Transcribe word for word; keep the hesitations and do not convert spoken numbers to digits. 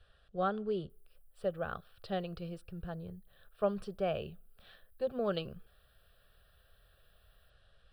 "One week," said Ralph, turning to his companion, "from today. Good morning."